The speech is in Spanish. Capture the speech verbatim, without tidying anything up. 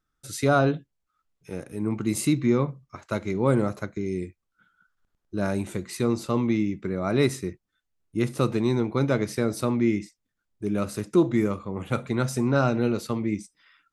social eh, en un principio, hasta que, bueno, hasta que la infección zombie prevalece. Y esto teniendo en cuenta que sean zombies de los estúpidos, como los que no hacen nada, no los zombies